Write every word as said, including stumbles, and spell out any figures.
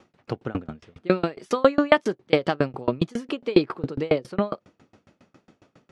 トップランクなんですよ。でもそういうやつって多分こう見続けていくことでその